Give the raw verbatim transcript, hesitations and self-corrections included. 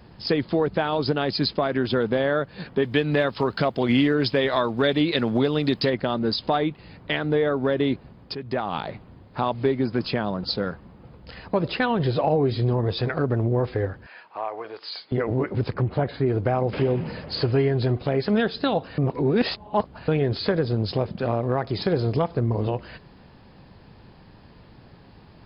Say four thousand ISIS fighters are there. They've been there for a couple years. They are ready and willing to take on this fight, and they are ready to die. How big is the challenge, sir? Well, the challenge is always enormous in urban warfare. Uh, with its, you know, with the complexity of the battlefield, civilians in place. I mean, there's still a million citizens left, uh, Iraqi citizens left in Mosul.